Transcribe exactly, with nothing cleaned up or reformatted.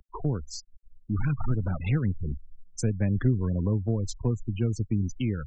Of course. You have heard about Harrington, said Vancouver in a low voice close to Josephine's ear.